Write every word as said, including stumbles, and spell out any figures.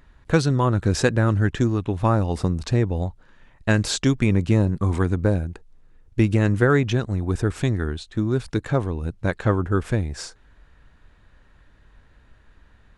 Cousin Monica set down her two little vials on the table, and stooping again over the bed, began very gently with her fingers to lift the coverlet that covered her face.